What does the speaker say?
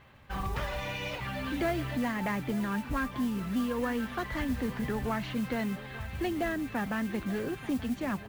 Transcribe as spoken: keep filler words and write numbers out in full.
Đây là Đài Tiếng Nói Hoa Kỳ V O A phát thanh từ thủ đô Washington. Linh Đan và Ban Việt ngữ xin kính chào